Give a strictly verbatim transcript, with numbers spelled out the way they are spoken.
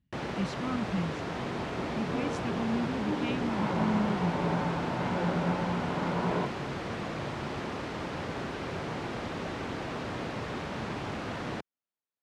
A strong pace. A pace that will never became or become movement.